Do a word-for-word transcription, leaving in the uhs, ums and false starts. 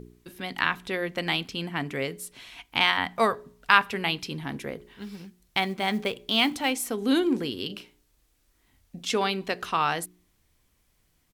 movement after the nineteen hundreds, and or after nineteen hundred. Mm-hmm. And then the Anti-Saloon League joined the cause.